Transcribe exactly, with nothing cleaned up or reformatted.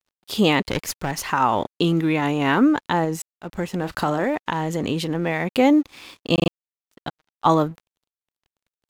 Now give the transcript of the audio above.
can't express how angry I am as a person of color, as an Asian American, and all of